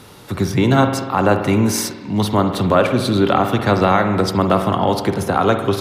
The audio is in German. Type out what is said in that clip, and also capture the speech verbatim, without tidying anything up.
gesehen hat. Allerdings muss man zum Beispiel zu Südafrika sagen, dass man davon ausgeht, dass der allergrößte